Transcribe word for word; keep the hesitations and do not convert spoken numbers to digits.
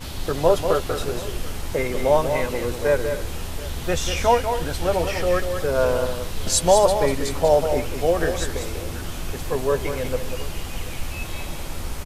For most purposes, a long handle is better. This short, this little short, uh, small spade is called a border spade. It's for working in the